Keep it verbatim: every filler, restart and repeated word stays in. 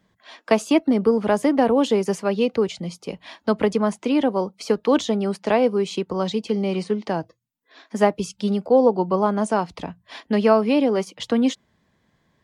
Кассетный был в разы дороже из-за своей точности, но продемонстрировал все тот же неустраивающий положительный результат. Запись к гинекологу была на завтра, но я уверилась, что ничто